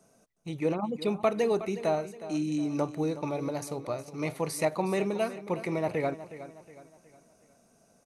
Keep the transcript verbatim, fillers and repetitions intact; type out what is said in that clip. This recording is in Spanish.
Y yo nada más me eché un par de gotitas y no pude comerme las sopas. Me forcé a comérmela porque me la regalaron.